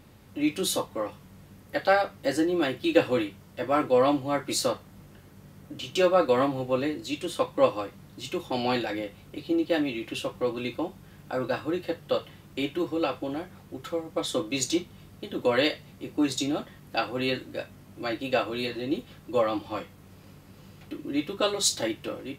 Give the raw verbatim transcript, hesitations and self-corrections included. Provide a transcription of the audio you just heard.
ঋতুচক্ৰ এটা এজনী মাইকী গাহৰি এবাৰ গৰম হোৱাৰ পিছত দ্বিতীয়বাৰ গৰম হ'বলৈ যিটো চক্ৰ হয় যিটো সময় লাগে এইখিনিকে আমি ঋতুচক্ৰ বুলি কওঁ আৰু গাহৰি ক্ষেত্ৰত এইটো হ'ল আপোনাৰ ওঠৰৰ পৰা চৌব্বিছ দিন কিন্তু গড়ে একৈছ দিনত গাহৰি মাইকী গাহৰি এজনী গৰম হয় ঋতুকালৰ স্থায়িত্ব